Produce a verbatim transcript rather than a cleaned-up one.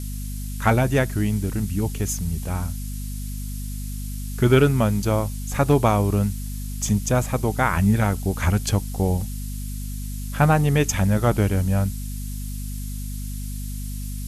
갈라디아 교인들을 미혹했습니다. 그들은 먼저 사도 바울은 진짜 사도가 아니라고 가르쳤고, 하나님의 자녀가 되려면